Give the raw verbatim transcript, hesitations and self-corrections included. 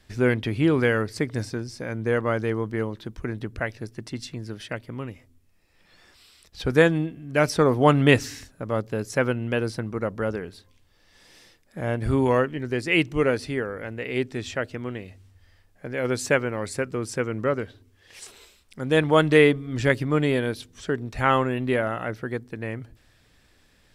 learn to heal their sicknesses, and thereby they will be able to put into practice the teachings of Shakyamuni. So then that's sort of one myth about the seven medicine Buddha brothers. And who are, you know, there's eight Buddhas here, and the eighth is Shakyamuni. And the other seven are set those seven brothers. And then one day, Shakyamuni in a certain town in India, I forget the name,